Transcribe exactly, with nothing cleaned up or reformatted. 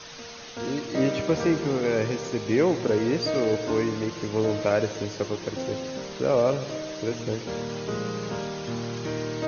E, e tipo assim, tu é, recebeu pra isso ou foi meio que voluntário, assim, só pra aparecer? Da hora, interessante.